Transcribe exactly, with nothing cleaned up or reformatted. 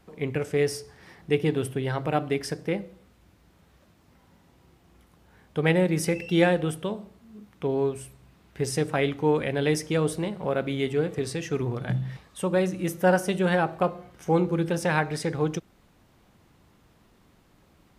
Interface देखिए दोस्तों, यहाँ पर आप देख सकते हैं। तो मैंने रीसेट किया है दोस्तों, तो फिर से फाइल को एनालाइज़ किया उसने और अभी ये जो है फिर से शुरू हो रहा है। सो so गाइज, इस तरह से जो है आपका फ़ोन पूरी तरह से हार्ड रीसेट हो चुका